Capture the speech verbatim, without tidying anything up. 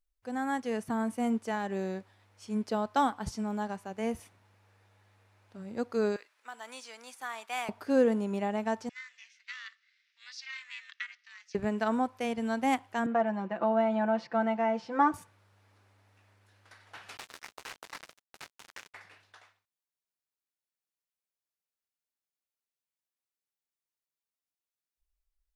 ひゃくななじゅうさんセンチある身長と足の長さです。よくまだにじゅうにさいでクールに見られがちなんですが、面白い面もあるとは自分で思っているので、頑張るので応援よろしくお願いします。